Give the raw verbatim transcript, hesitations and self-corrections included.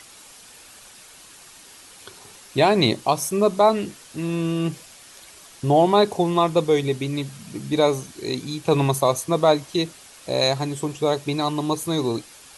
Yani aslında ben hmm, normal konularda böyle beni biraz e, iyi tanıması aslında belki e, hani sonuç olarak beni anlamasına yol